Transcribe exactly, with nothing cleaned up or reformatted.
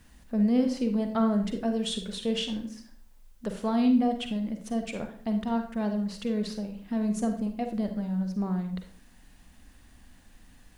From this he went on to other superstitions, the Flying Dutchman, et cetera, and talked rather mysteriously, having something evidently on his mind.